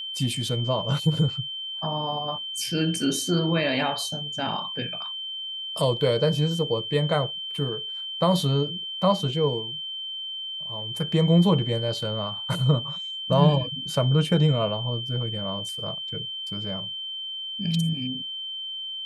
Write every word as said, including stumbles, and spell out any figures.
继续深造了。哦，辞职是为了要深造，对吧？哦，对，但其实是我边干，就是当时当时就，嗯，在边工作就边在申了，然后嗯什么都确定了，然后最后一天然后辞了，就就这样。嗯。